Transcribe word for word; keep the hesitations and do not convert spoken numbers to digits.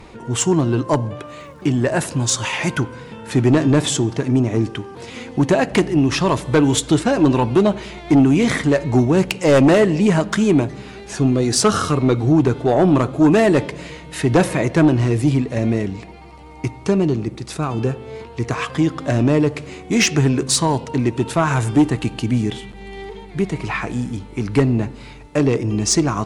وصولا للأب اللي أفنى صحته في بناء نفسه وتأمين عيلته، وتأكد إنه شرف بل واصطفاء من ربنا إنه يخلق جواك آمال ليها قيمة، ثم يسخر مجهودك وعمرك ومالك في دفع تمن هذه الآمال. التمن اللي بتدفعه ده لتحقيق آمالك يشبه الأقساط اللي بتدفعها في بيتك الكبير، بيتك الحقيقي الجنة. ألا إن سلعة